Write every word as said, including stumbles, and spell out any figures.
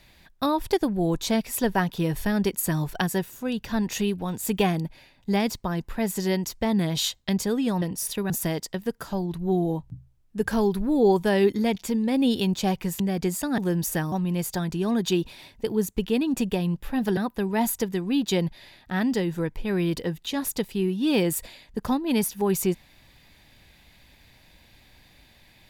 After the war, Czechoslovakia found itself as a free country once again, led by President Beneš until the onset through onset of the Cold War. The Cold War, though, led to many in Czechoslovakia their desire for themselves communist ideology that was beginning to gain prevalence throughout the rest of the region, and over a period of just a few years, the communist voices